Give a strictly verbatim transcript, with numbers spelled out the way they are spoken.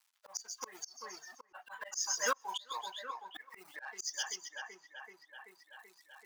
dans ce dispositif apparaissent deux contours